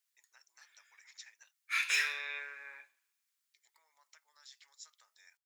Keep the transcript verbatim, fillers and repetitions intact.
え、な、なんだこれみたいな。へえ。僕も全く同じ気持ちだったんで、